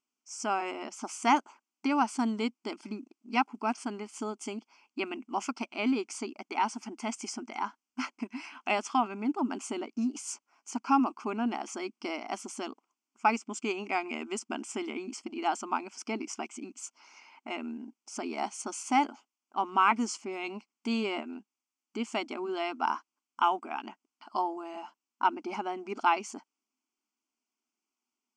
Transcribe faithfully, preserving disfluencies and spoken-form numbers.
Så, øh, så salg, det var sådan lidt, øh, fordi jeg kunne godt sådan lidt sidde og tænke, jamen hvorfor kan alle ikke se, at det er så fantastisk, som det er? Og jeg tror, at mindre man sælger is, så kommer kunderne altså ikke øh, af sig selv. Faktisk måske ikke engang, øh, hvis man sælger is, fordi der er så mange forskellige slags is. Øhm, så ja, så salg og markedsføring, det, øh, det fandt jeg ud af var afgørende. Og øh, ah, men det har været en vild rejse.